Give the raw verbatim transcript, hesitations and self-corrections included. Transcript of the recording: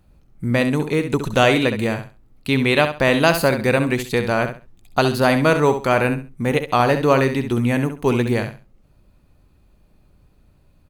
ਮੈਨੂੰ ਇਹ ਦੁਖਦਾਈ ਲੱਗਿਆ ਕਿ ਮੇਰਾ ਪਹਿਲਾ ਸਰਗਰਮ ਰਿਸ਼ਤੇਦਾਰ ਅਲਜ਼ਾਈਮਰ ਰੋਗ ਕਾਰਨ ਮੇਰੇ ਆਲੇ ਦੁਆਲੇ ਦੀ ਦੁਨੀਆ ਨੂੰ ਭੁੱਲ ਗਿਆ।